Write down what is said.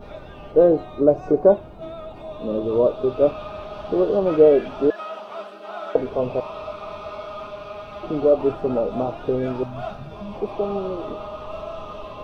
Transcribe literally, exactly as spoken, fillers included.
There's left clicker, and there's a right clicker. So what I'm going to go do is contact. You can grab this from like mapping, just some